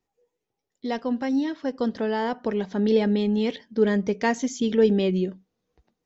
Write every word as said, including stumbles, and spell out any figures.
La compañía fue controlada por la familia Menier durante casi siglo y medio.